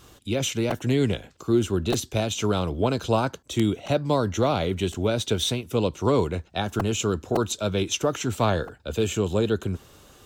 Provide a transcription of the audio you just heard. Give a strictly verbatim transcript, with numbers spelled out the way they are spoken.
Yesterday afternoon, crews were dispatched around one o'clock to Hebmar Drive, just west of Saint Philip's Road, after initial reports of a structure fire. Officials later confirmed